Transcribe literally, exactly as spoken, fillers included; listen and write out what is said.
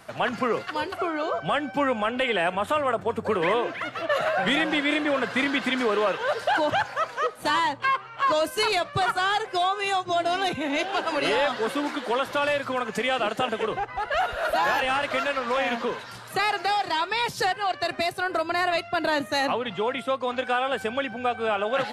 மண்புழு மண்புழு மண்புழு மண்டையில மசால் வடை போட்டு கொடு. விரும்பி விரும்பி உன்னை திரும்பி திரும்பி வருவார். சார் கொசு எப்ப சார் கோமியோ போடணும்? கொசுவுக்கு கொலஸ்ட்ராலே இருக்கு, உனக்கு தெரியாது. அடுத்த கொடு. யார் யாருக்கு என்னென்ன நோய் இருக்கும்? சார் இந்த ரமேஷ் ஒருத்தர் பேசணும்னு ரொம்ப நேரம் வெயிட் பண்றாரு சார். அவரு ஜோடி ஷோக்கு வந்திருக்காரா செம்மொழி பூங்காக்கு